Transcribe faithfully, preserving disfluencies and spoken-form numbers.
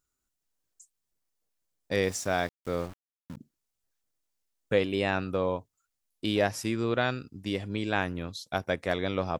Exacto, peleando y así duran diez mil años hasta que alguien los